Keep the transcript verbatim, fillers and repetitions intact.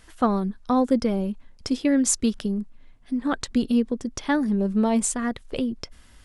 Fawn all the day, to hear him speaking, and not to be able to tell him of my sad fate.